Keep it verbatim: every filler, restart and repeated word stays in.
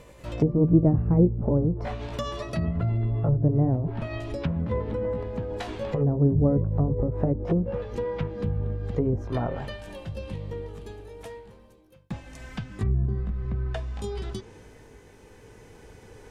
This will be the high point of the nail. And now we work on perfecting this smile line.